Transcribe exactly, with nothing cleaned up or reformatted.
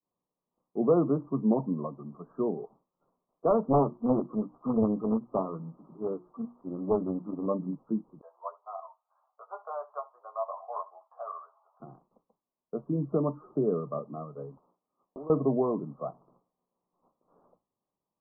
Although this was modern London for sure, Gareth Morris knew it from the screaming police sirens you could hear screeching and wailing through the London streets again right now, as if there had just been another horrible terrorist attack. There seems so much fear about nowadays, all over the world in fact.